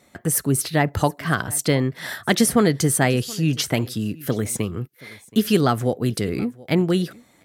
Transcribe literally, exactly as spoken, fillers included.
the Squiz Today podcast, and I just wanted to say a huge thank you for listening. If you love what we do, and we